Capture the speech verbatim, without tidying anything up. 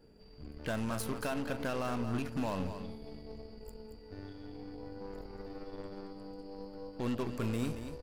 dan masukkan ke dalam lift-mold. Untuk benih,